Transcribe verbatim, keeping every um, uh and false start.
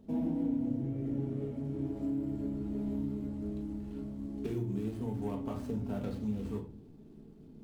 Eu mesmo vou apacentar as minhas ovelhas.